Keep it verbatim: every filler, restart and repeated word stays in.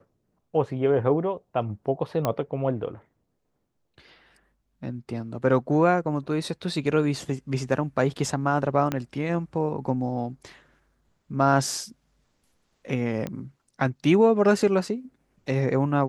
O si lleves euro, tampoco se nota como el dólar. Entiendo. Pero Cuba, como tú dices tú, si quiero vis- visitar un país quizás más atrapado en el tiempo, como más eh, antiguo, por decirlo así, eh, es una